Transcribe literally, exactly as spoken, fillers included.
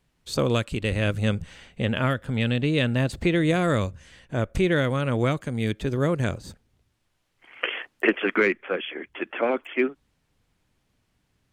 So lucky to have him in our community, and that's Peter Yarrow. Uh, Peter, I want to welcome you to the Roadhouse. It's a great pleasure to talk to you